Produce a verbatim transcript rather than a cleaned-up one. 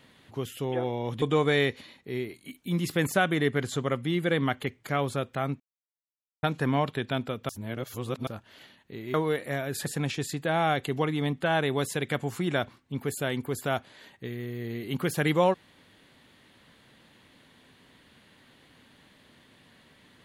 questo dove è indispensabile per sopravvivere, ma che causa tanto, tante morti e tanta, tanta e, questa necessità che vuole diventare, vuole essere capofila in questa, in questa, eh, in questa rivolta.